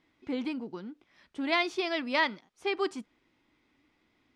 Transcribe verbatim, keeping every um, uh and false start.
빌딩국은 조례안 시행을 위한 세부 지